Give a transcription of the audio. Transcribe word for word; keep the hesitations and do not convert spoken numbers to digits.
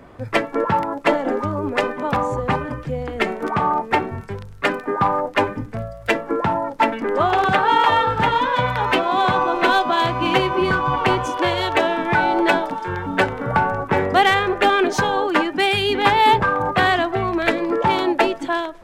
That a woman possibly can. Whoa, the love I give you, it's never enough. But I'm gonna show you, baby, that a woman can be tough.